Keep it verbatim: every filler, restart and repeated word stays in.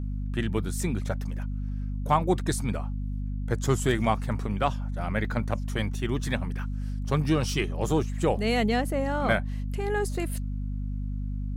빌보드 싱글 차트입니다. 광고 듣겠습니다. 배철수의 음악 캠프입니다. 자, 아메리칸 탑 이십로 진행합니다. 전주현 씨 어서 오십시오. 네, 안녕하세요. 네. 테일러 스위프트